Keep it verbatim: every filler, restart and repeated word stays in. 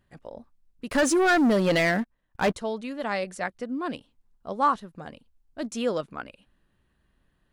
example. Because you are a millionaire, I told you that I exacted money. A lot of money. A deal of money.